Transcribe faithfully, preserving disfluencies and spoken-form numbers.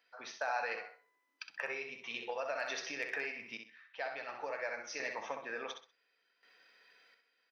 acquistare crediti o vadano a gestire crediti che abbiano ancora garanzie nei confronti dello Stato,